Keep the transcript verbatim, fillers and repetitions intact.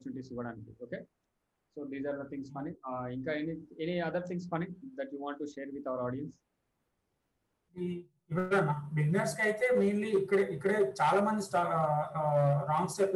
opportunities ivadaniki. Okay, so these are the things funny. Uh, inka any any other things funny that you want to share with our audience? Beginners ki aithe mainly ikkade ikkade chaala mandi wrong step